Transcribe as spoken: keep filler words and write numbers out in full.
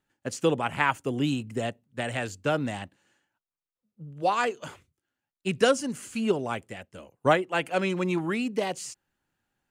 That's still about half the league that that has done that. Why? It doesn't feel like that, though, right? Like, I mean, when you read that,